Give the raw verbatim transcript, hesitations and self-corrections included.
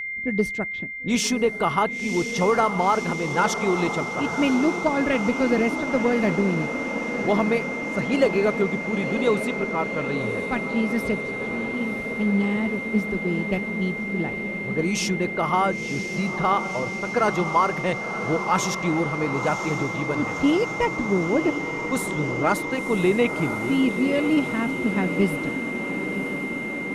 to destruction. यीशु ने कहा कि वो चौड़ा मार्ग हमें नाश की ओर ले चलता है. It may look all right because the rest of the world are doing it. वो हमें सही लगेगा क्योंकि पूरी दुनिया उसी प्रकार कर रही है. But Jesus said, and narrow is the way that leads to life. मगर यीशु ने कहा जो सीधा और सकरा जो मार्ग है वो आशीष की ओर हमें ले जाती है जो जीवन है. Take that road. उस रास्ते को लेने के लिए we really have to have wisdom.